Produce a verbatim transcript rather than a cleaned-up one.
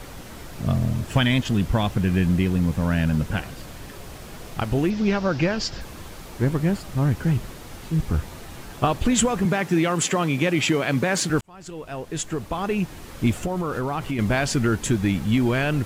uh, financially profited in dealing with Iran in the past. I believe we have our guest. We have our guest? All right, great. Super. Uh, please welcome back to the Armstrong and Getty Show, Ambassador Faisal al-Istrabadi, the former Iraqi ambassador to the U N.